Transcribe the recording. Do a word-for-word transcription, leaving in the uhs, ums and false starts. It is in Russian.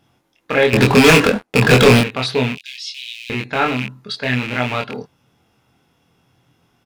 Проект документа, подготовленный послом России Маританом, постоянно дорабатывал.